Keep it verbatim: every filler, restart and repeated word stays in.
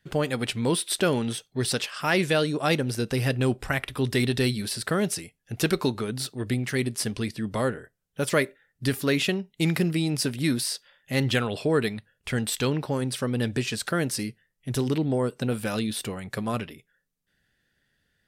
the point at which most stones were such high-value items that they had no practical day-to-day use as currency, and typical goods were being traded simply through barter. That's right, deflation, inconvenience of use, and general hoarding turned stone coins from an ambitious currency into little more than a value-storing commodity.